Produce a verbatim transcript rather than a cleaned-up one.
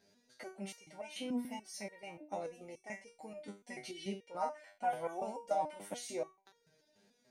que constitueixin ofensa greu a la dignitat i conducta exigible per raó de la professió.